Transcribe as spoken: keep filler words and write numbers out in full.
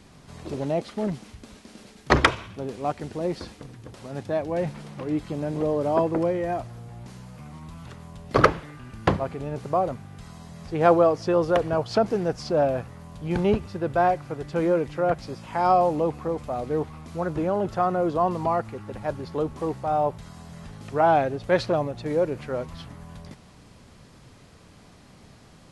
to the next one. Let it lock in place, run it that way, or you can unroll it all the way out, lock it in at the bottom. See how well it seals up? Now something that's uh, unique to the back for the Toyota trucks is how low profile. They're one of the only tonneaus on the market that have this low profile ride, especially on the Toyota trucks.